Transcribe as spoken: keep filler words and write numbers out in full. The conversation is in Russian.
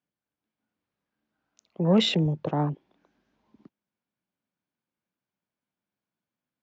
восемь утра